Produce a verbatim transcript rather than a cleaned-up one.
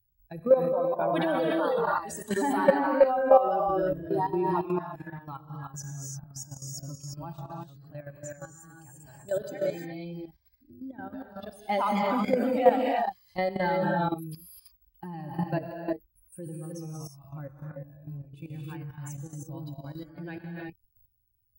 I grew up all over. Which was really fun. This is the side. I grew up all over. Yeah. We have a lot of houses. So Spokane, Washington, Claire, Wisconsin, Kansas. Military? No, just and, and, yeah. and um, uh, but, but for the most part, you know, junior high and high school in Baltimore, and, and I, I